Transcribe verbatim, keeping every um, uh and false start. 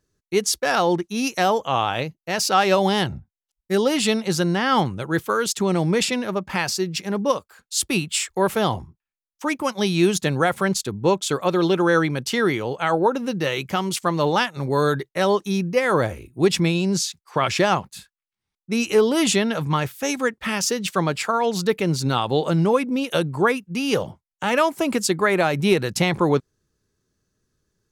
It's spelled E L I S I O N. Elision is a noun that refers to an omission of a passage in a book, speech, or film. Frequently used in reference to books or other literary material, our word of the day comes from the Latin word elidere, which means crush out. The elision of my favorite passage from a Charles Dickens novel annoyed me a great deal. I don't think it's a great idea to tamper with